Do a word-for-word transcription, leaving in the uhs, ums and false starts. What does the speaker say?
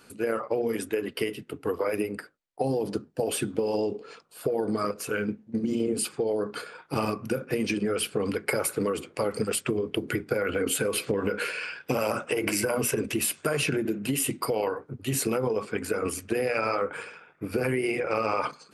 They're always dedicated to providing all of the possible formats and means for uh, the engineers from the customers, the partners to, to prepare themselves for the uh, exams, and especially the D C core, this level of exams, they are very uh,